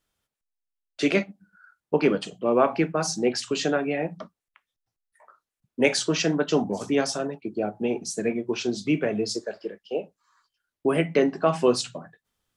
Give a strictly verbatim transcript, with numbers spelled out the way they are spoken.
ठीक है, ओके बच्चों। तो अब आपके पास नेक्स्ट क्वेश्चन आ गया है। नेक्स्ट क्वेश्चन बच्चों बहुत ही आसान है, क्योंकि आपने इस तरह के क्वेश्चंस भी पहले से करके रखे हैं। वो है टेंथ का फर्स्ट पार्ट।